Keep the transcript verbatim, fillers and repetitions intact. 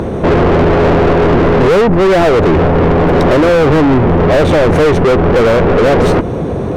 Road Reality. I know him also on Facebook, but uh, that's